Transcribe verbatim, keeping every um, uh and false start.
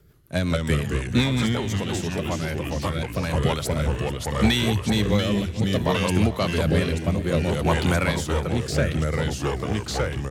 En mä tiedä. Mm. Onko se sitten uskollisuutta faneen puolesta? Niin, niin voi olla. Mutta varmasti mukavia mielispanoja muuttumia reissuja. Miksei? Miksei?